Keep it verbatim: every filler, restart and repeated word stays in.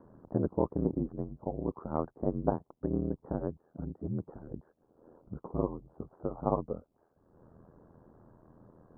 Ten o'clock in the evening, all the crowd came back, bringing the carriage, and in the carriage, the clothes of Sir Halbert.